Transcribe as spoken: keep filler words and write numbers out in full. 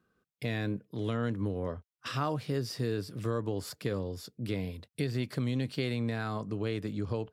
and learned more, how has his verbal skills gained? Is he communicating now the way that you hoped?